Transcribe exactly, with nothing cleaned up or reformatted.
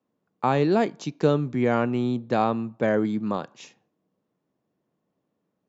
I like Chicken Briyani Dum very much